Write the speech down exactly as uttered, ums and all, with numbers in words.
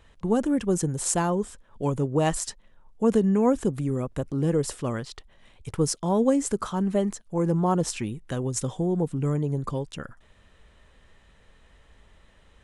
Whether it was in the south or the west or the north of Europe that letters flourished, it was always the convent or the monastery that was the home of learning and culture.